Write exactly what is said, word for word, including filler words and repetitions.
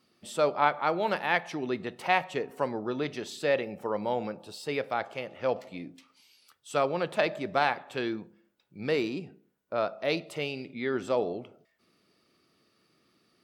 So I, I want to actually detach it from a religious setting for a moment to see if I can't help you. So I want to take you back to me, uh, eighteen years old.